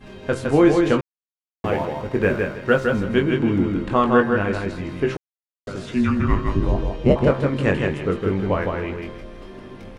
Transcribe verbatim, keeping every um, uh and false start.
As the boys jump a cadet dressed in the vivid blue that Tom recognized as the official walked up to Ken and spoke to him quietly.